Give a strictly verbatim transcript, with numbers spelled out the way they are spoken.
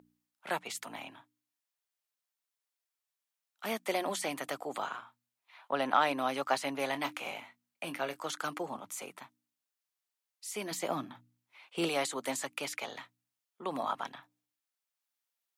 rapistuneina. Ajattelen usein tätä kuvaa. Olen ainoa, joka sen vielä näkee, enkä ole koskaan puhunut siitä. Siinä se on, hiljaisuutensa keskellä, lumoavana.